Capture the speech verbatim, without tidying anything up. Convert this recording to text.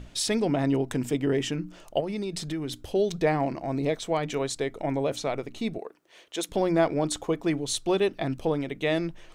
Single manual configuration, all you need to do is pull down on the X Y joystick on the left side of the keyboard. Just pulling that once quickly will split it, and pulling it again